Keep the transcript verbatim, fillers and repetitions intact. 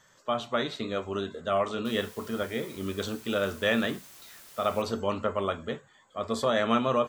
pass by সিঙ্গাপুরে যাওয়ার জন্য এয়ারপোর্ট থেকে তাকে ইমিগ্রেশন ক্লিয়ারেন্স দেয় নাই, তারা বলছে বন্ড পেপার লাগবে, অথচ এমআইএমের